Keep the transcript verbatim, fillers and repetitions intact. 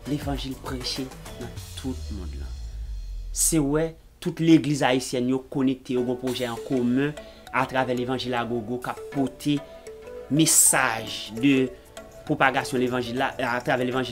l'évangile prêché dans tout le monde là. C'est ouais, toute l'église haïtienne yo connecté au bon projet en commun à travers l'évangile à gogo qui a porté message de propagation de l'évangile à travers l'évangile